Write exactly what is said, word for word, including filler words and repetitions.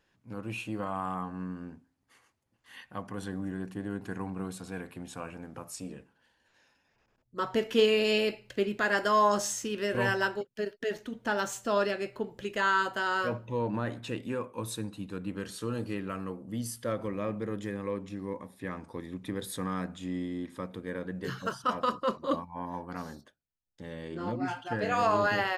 non riusciva mm, a proseguire, ho detto io devo interrompere questa serie che mi sta facendo impazzire. Ma perché per i paradossi, per Troppo, la co- per- per tutta la storia che è complicata? troppo, ma cioè, io ho sentito di persone che l'hanno vista con l'albero genealogico a fianco di tutti i personaggi, il fatto che era de- del passato. No, veramente. Eh, non No, riusci- guarda, cioè, non lo però so. è,